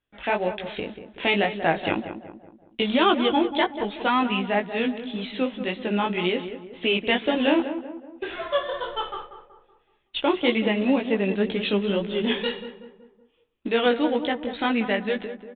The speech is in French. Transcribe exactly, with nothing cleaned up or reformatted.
après avoir tout fait. Fin de la citation. Il y a environ quatre pour cent des adultes qui souffrent de somnambulisme. Ces personnes-là... Je pense que les animaux essaient de me dire quelque chose aujourd'hui. De retour aux quatre pour cent des adultes